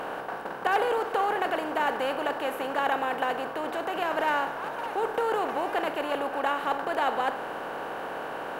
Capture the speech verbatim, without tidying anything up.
ತಳಿರು ತೋರಣಗಳಿಂದ ದೇಗುಲಕ್ಕೆ ಸಿಂಗಾರ ಮಾಡಲಾಗಿತ್ತು. ಜೊತೆಗೆ ಅವರ ಹುಟ್ಟೂರು ಬೂಕನಕೆರೆಯಲ್ಲೂ ಕೂಡ ಹಬ್ಬದ